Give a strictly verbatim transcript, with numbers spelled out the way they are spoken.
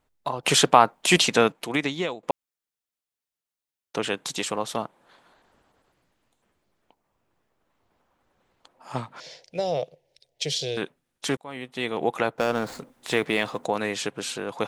哦，就是把具体的独立的业务都是自己说了算。啊，那就是就是关于这个 work-life balance 这边和国内是不是会